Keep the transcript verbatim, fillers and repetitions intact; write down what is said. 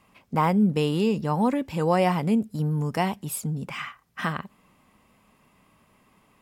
난 매일 영어를 배워야 하는 임무가 있습니다. 하.